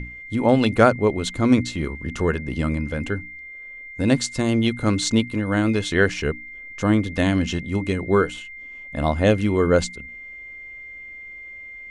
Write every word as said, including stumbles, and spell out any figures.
"You only got what was coming to you," retorted the young inventor. "The next time you come sneaking around this airship, trying to damage it, you'll get worse, and I'll have you arrested."